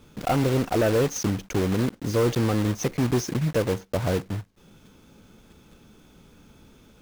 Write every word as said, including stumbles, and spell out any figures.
und anderen Allerweltssymptomen sollte man den Zeckenbiss im Hinterkopf behalten.